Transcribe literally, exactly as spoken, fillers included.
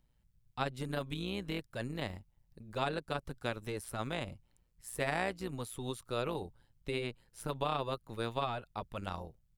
अजनबियें दे कन्नै गल्ल-कत्थ करदे समें सैह्‌ज मसूस करो ते सभावक व्यहार अपनाओ।